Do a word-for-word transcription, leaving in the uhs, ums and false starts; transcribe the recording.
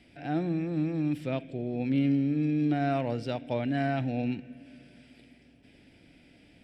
أنفقوا مما رزقناهم